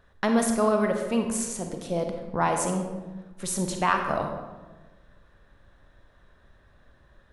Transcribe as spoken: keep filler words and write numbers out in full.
"I must go over to Fink's," said the kid, rising, "for some tobacco."